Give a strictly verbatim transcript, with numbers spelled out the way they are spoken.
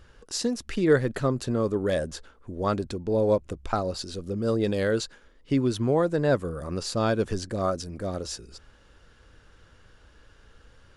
Since Peter had come to know the Reds, who wanted to blow up the palaces of the millionaires, he was more than ever on the side of his gods and goddesses.